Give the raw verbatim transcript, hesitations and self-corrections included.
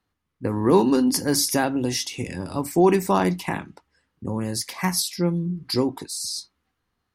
The Romans established here a fortified camp known as Castrum Drocas.